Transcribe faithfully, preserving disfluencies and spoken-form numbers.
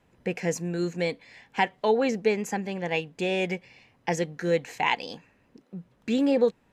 because movement had always been something that I did as a good fatty. Being able